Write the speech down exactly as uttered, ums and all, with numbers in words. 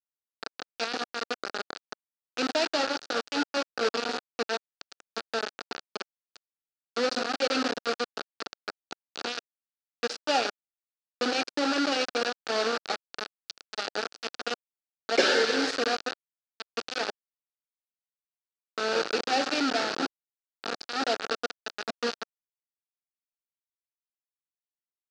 In fact, I was searching for Korean. I was not getting hold of it. Despite the next moment I got a call at the trading set up. So it has been done. It's not available.